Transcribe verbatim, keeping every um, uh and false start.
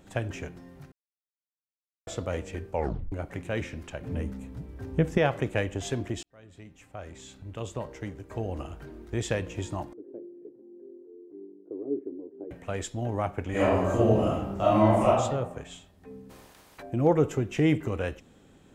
Attention. Exacerbated borrowing application technique. If the applicator simply sprays each face and does not treat the corner, this edge is not protected. Corrosion will take place more rapidly on the corner than on a flat surface. In order to achieve good edge